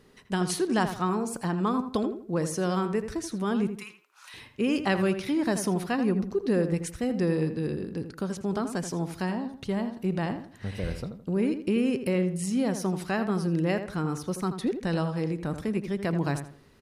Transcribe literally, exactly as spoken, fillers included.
dans le sud de la France, à Menton, où elle se rendait très souvent l'été. Et elle va écrire à son frère. Il y a beaucoup de, d'extraits de, de, de correspondance à son frère, Pierre Hébert. Intéressant. Oui, et elle dit à son frère dans une lettre en soixante-huit, alors elle est en train d'écrire Kamouraska.